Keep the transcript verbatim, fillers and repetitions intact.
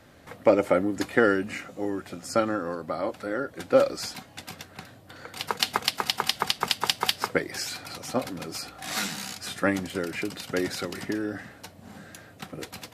But if I move the carriage over to the center or about there, it does. Space. So something is strange there. It should space over here, but it